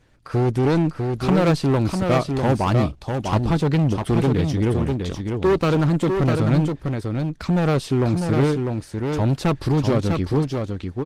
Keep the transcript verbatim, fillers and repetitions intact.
그들은 그 카메라 실렁스가 더 많이 더 좌파적인 목소리를 내주기를 원했죠. 또 다른 한쪽 편에서는 카메라 실렁스를 점차 부르주아적이고